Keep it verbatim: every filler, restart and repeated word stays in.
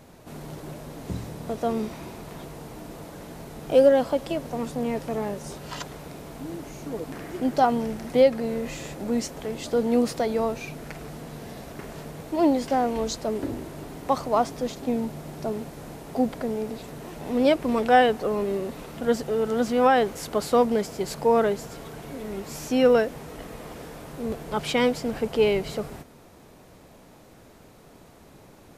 Потом играю в хоккей, потому что мне это нравится. Ну, что? Ну там бегаешь быстро, что не устаешь. Ну, не знаю, может там похвастаешь какими-то там кубками или что. Мне помогает, он раз, развивает способности, скорость, силы. Общаемся на хоккее, все.